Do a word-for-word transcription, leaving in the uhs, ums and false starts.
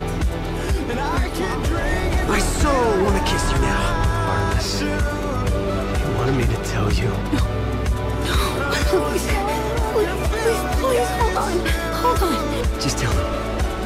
I so want to kiss you now, Artemis. You wanted me to tell you. No, no, please, please, please, please, hold on, hold on. Just tell him.